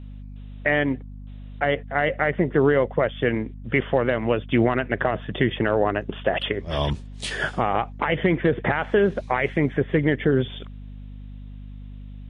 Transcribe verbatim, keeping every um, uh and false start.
And I, I, I think the real question before them was, do you want it in the Constitution or want it in statute? Um, uh, I think this passes. I think the signatures